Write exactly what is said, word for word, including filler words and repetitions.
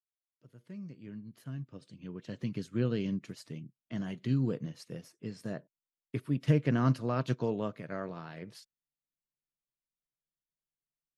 But the thing that you're signposting here, which I think is really interesting, and I do witness this, is that if we take an ontological look at our lives,